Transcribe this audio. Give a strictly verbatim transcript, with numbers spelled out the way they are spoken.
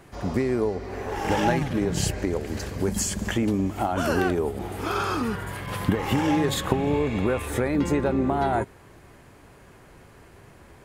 Wail, the nightmare's spelled with scream and wail. The hideous chord, we're frenzied and mad.